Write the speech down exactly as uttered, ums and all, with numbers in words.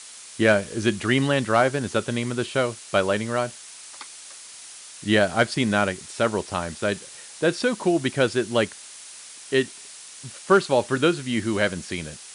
Yeah, is it Dreamland Drive-In? Is that the name of the show by Lightning Rod? Yeah, I've seen that several times. I that's so cool because it like it. First of all, for those of you who haven't seen it,